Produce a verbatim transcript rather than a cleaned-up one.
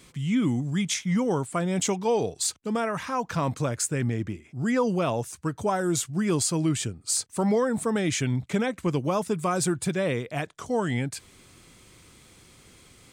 you reach your financial goals, no matter how complex they may be. Real wealth requires real solutions. For more information, connect with a wealth advisor today at Corient.